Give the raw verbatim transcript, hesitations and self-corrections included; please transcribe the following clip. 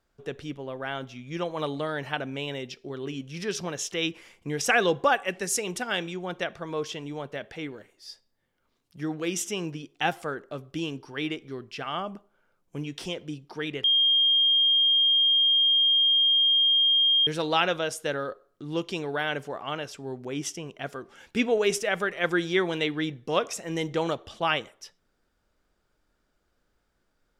the people around you. You don't want to learn how to manage or lead. You just want to stay in your silo. But at the same time, you want that promotion. You want that pay raise. You're wasting the effort of being great at your job when you can't be great at. There's a lot of us that are looking around. If we're honest, we're wasting effort. People waste effort every year when they read books and then don't apply it.